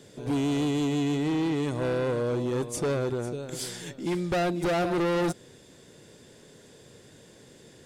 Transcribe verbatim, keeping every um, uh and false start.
بی‌های تر این بندم رو